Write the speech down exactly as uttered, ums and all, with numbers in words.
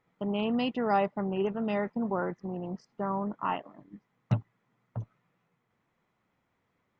The name may derive from Native American words meaning stone island.